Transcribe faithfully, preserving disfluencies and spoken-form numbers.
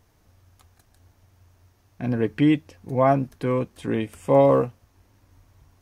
and repeat one, two, three, four,